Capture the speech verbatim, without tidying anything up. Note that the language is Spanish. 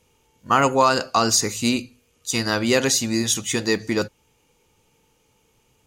Marwan al-Sehhi, quien había recibido instrucción de pilotaje.